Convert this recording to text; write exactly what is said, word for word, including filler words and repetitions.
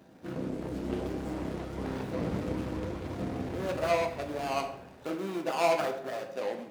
Wir brauchen ja solide Arbeitsplätze.